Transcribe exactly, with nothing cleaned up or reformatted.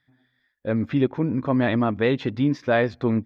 Ähm, viele Kunden kommen ja immer, welche Dienstleistung